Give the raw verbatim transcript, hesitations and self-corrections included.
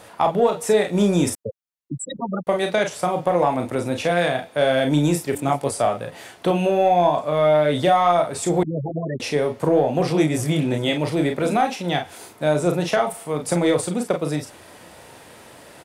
або це міністр. Всі добре пам'ятають, що саме парламент призначає е, міністрів на посади. Тому е, я сьогодні, говорячи про можливі звільнення і можливі призначення, е, зазначав, це моя особиста позиція,